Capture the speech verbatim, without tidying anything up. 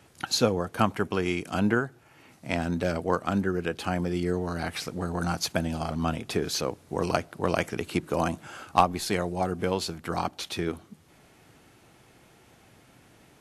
So we're comfortably under, and uh, we're under at a time of the year where actually where we're not spending a lot of money too. So we're like we're likely to keep going. Obviously, our water bills have dropped to